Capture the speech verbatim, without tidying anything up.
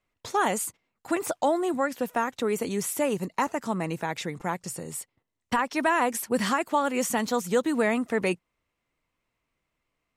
Plus, Quince only works with factories that use safe and ethical manufacturing practices. Pack your bags with high-quality essentials you'll be wearing for vacation.